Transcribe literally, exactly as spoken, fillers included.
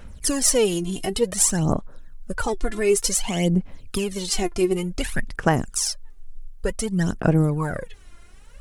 So saying, he entered the cell. The culprit raised his head, gave the detective an indifferent glance, but did not utter a word.